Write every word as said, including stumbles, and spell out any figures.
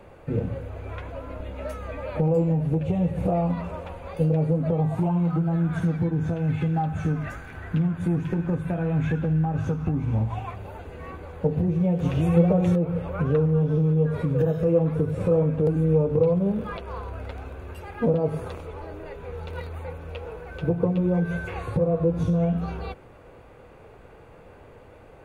Kolejne zwycięstwa, tym razem to Rosjanie dynamicznie poruszają się naprzód. Niemcy już tylko starają się ten marsz opóźniać. Opóźniać silnych żołnierzy niemieckich wracających z frontu linii obrony oraz wykonując sporadyczne